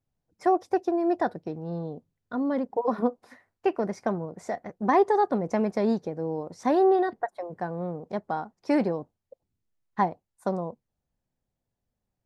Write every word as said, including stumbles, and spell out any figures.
長期的に見た時に、あんまりこう結構で、しかも、しゃバイトだとめちゃめちゃいいけど、社員になった瞬間、やっぱ給料はい、その